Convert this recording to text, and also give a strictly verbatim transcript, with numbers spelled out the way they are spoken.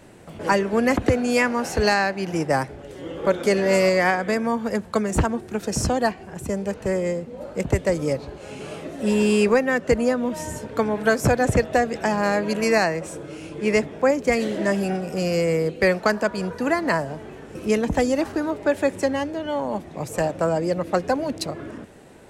Algunas teníamos la habilidad, porque le, habemos, comenzamos profesoras haciendo este, este taller. Y bueno, teníamos como profesora ciertas habilidades. Y después ya nos, eh, pero en cuanto a pintura, nada. Y en los talleres fuimos perfeccionándonos, o sea, todavía nos falta mucho.